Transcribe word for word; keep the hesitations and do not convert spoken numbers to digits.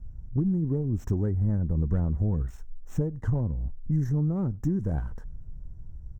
When they rose to lay hand on the brown horse, said Connell, "You shall not do that."